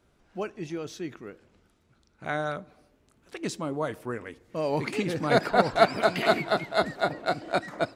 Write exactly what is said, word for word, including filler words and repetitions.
What is your secret? Uh, I think it's my wife, really. Oh, okay. It keeps my cool.